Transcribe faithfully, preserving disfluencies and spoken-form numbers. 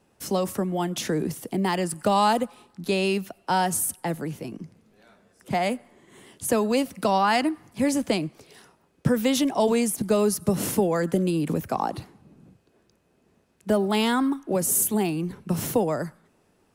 flow from one truth, and that is God gave us everything, okay? So with God, here's the thing. Provision always goes before the need with God. The lamb was slain before